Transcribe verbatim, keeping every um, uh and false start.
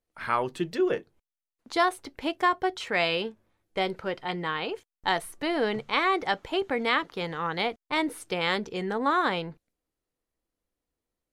how to do it. Just pick up a tray, then put a knife, a spoon, and a paper napkin on it and stand in the line.